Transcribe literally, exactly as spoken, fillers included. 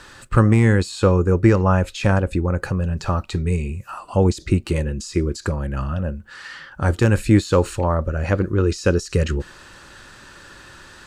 premieres, so there'll be a live chat if you want to come in and talk to me. I'll always peek in and see what's going on. And I've done a few so far, but I haven't really set a schedule.